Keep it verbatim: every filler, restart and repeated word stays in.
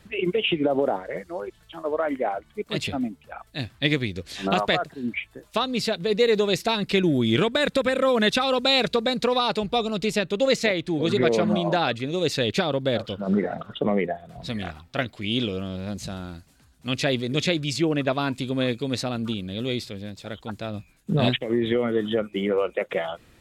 invece di lavorare noi facciamo lavorare gli altri e poi eh ci lamentiamo. Eh, hai capito? Aspetta, fammi vedere dove sta anche lui. Roberto Perrone, ciao Roberto, ben trovato, un po' che non ti sento. Dove sei tu? Così Buongiorno. Facciamo un'indagine. Dove sei? Ciao Roberto. No, sono a Milano, sono a Milano. Sono a Milano. Tranquillo, senza... non c'hai, non c'hai visione davanti come, come Salandin, che lui ha visto, ci ha raccontato. No, eh? C'ho visione del giardino davanti a casa.